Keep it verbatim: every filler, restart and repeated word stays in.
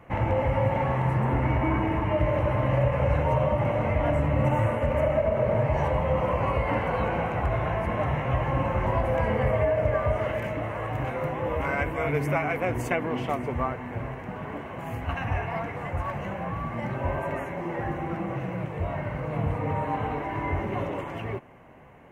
I've noticed that. I've had several shots of vodka.